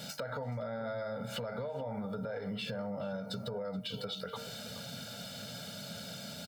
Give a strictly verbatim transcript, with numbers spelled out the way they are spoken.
taką flagową, wydaje mi się, tytułem, czy też taką